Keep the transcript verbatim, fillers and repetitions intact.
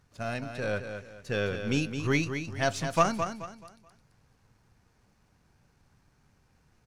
Time to, to meet, greet, have some fun.